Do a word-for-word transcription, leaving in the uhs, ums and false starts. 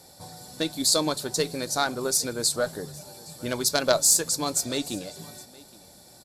Thank you so much for taking the time to listen to this record. You know, we spent about six months making it.